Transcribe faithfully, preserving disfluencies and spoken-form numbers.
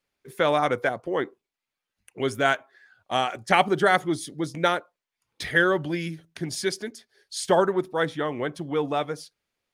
fell out at that point was that uh, top of the draft was was not terribly consistent. Started with Bryce Young, went to Will Levis,